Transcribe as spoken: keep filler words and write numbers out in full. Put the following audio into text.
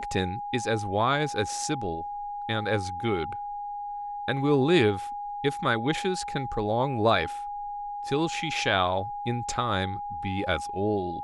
Acton is as wise as Sybil, and as good, and will live, if my wishes can prolong life, till she shall in time be as old.